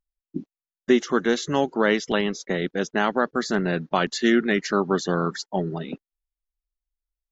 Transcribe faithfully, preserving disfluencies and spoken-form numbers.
The traditional grazed landscape is now represented by two nature reserves only.